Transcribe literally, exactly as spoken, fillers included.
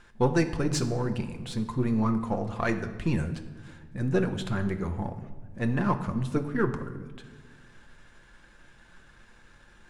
Well, they played some more games, including one called Hide the Peanut, and then it was time to go home. And now comes the queer part of it.